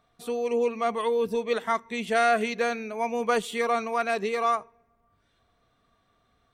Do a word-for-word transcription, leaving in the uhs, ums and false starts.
رسوله المبعوث بالحق شاهدا ومبشرا ونذيرا